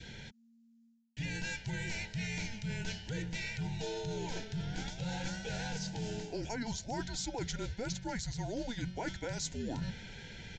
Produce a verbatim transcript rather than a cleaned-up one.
Get a great deal and a great deal more. Mike Bass Ford. Ohio's largest selection and best prices are only at Mike Bass Ford.